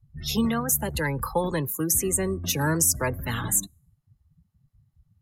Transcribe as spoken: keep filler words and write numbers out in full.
He knows that during cold and flu season, germs spread fast.